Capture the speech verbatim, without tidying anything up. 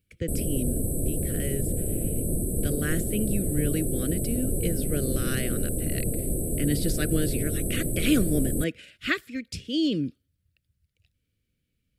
the team, because the last thing you really want to do is rely on a pick. And it's just like one of those, you're like, God damn, woman, like half your team